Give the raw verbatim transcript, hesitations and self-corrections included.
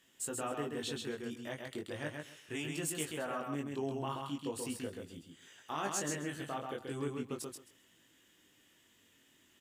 सजादे दहशतगर्दी एक्ट के तहत रेंजर्स के इख्तियारात में दो माह की तौसीक कर दी थी। आज सेनेट में खिताब करते हुए पीपल्स